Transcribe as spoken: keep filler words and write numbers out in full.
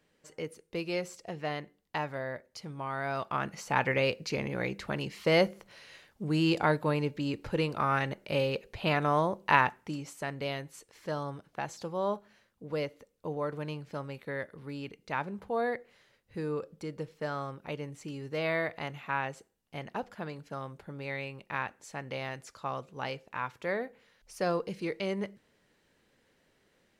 its biggest event ever tomorrow on Saturday, January twenty-fifth. We are going to be putting on a panel at the Sundance Film Festival with award-winning filmmaker Reed Davenport, who did the film I Didn't See You There and has an upcoming film premiering at Sundance called Life After. So if you're in